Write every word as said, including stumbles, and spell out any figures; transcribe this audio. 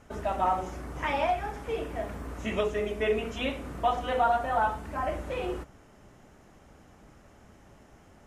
Os cavalos. Ah, é? E onde fica? Se você me permitir, posso levá-la até lá. Claro que sim.